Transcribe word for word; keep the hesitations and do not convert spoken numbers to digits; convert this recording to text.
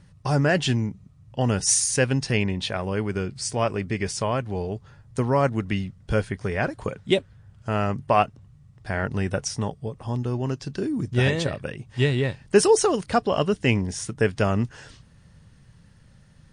I imagine on a seventeen inch alloy with a slightly bigger sidewall, the ride would be perfectly adequate. Yep. Um, but apparently that's not what Honda wanted to do with the yeah. H R V. Yeah, yeah. There's also a couple of other things that they've done.